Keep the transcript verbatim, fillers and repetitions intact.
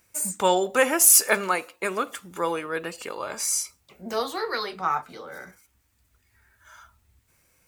bulbous, and, like, it looked really ridiculous. Those were really popular.